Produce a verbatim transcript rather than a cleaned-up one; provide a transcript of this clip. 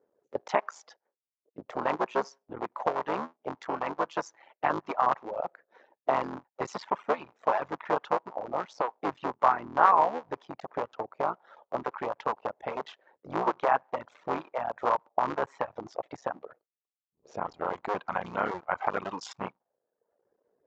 the text in two languages, the recording in two languages, and the artwork. And this is for free for every Creatoken owner. So if you buy now the key to Creatopia on the Creatopia page, you will get that free airdrop on the seventh of December. Sounds very good. And I know I've had a little sneak